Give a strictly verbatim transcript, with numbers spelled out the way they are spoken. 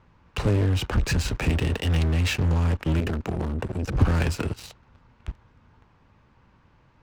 Players participated in a nationwide leaderboard with prizes.